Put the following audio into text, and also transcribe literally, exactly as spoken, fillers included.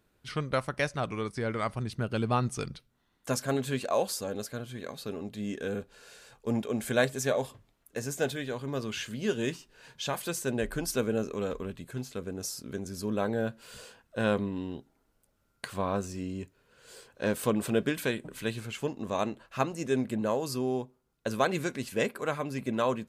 schon da vergessen hat oder dass sie halt dann einfach nicht mehr relevant sind. Das kann natürlich auch sein, das kann natürlich auch sein. Und die, äh, und, und vielleicht ist ja auch, es ist natürlich auch immer so schwierig, schafft es denn der Künstler, wenn er, oder, oder die Künstler, wenn es, wenn sie so lange ähm, quasi äh, von, von der Bildfläche verschwunden waren, haben die denn genauso, also waren die wirklich weg oder haben sie genau die,